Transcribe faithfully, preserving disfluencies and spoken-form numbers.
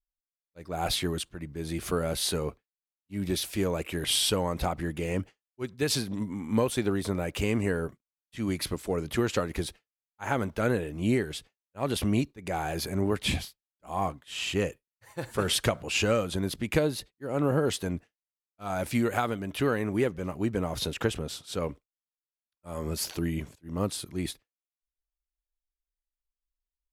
like last year was pretty busy for us. So you just feel like you're so on top of your game. This is mostly the reason that I came here two weeks before the tour started, because I haven't done it in years. I'll just meet the guys and we're just dog shit first couple shows. And it's because you're unrehearsed. And uh, if you haven't been touring, we have been, we've been off since Christmas. So um, that's three, three months at least.